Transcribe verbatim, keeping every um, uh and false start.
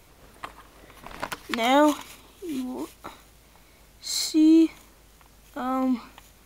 Now you will see um